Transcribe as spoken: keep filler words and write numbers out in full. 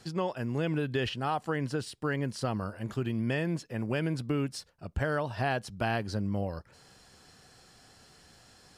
Seasonal and limited edition offerings this spring and summer, including men's and women's boots, apparel, hats, bags, and more.